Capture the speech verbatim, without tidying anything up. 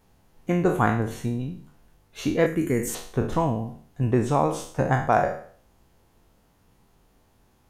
In the final scene, she abdicates the throne and dissolves the empire.